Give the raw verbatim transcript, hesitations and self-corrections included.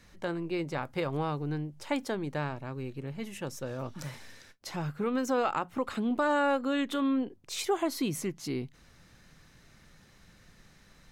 했다는 게 이제 앞에 영화하고는 차이점이다라고 얘기를 해 주셨어요. 네. 자, 그러면서 앞으로 강박을 좀 치료할 수 있을지.